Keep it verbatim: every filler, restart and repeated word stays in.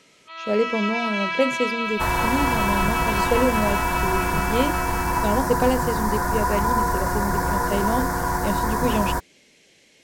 Je suis allée pendant, heu, en pleine saison des pluies, normalement, enfin, j'y suis allée au mois de juillet. Normalement, c'est pas la saison des pluies à Bali, mais c'est la saison des pluies en Thaïlande et ensuite, du coup, j'ai enchaî